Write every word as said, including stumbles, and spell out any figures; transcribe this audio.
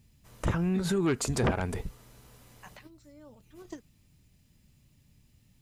탕수육을 진짜 잘한대. 아 탕수육? 탕수육